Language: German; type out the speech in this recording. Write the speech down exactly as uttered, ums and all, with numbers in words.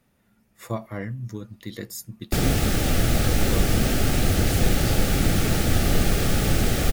Vor allem wurden die letzten Betriebe in Unterburg und Elberfeld saniert.